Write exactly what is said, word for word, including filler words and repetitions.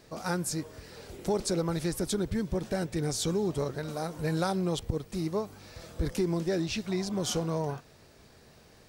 Anzi, forse la manifestazione più importante in assoluto nell'anno sportivo, perché i mondiali di ciclismo sono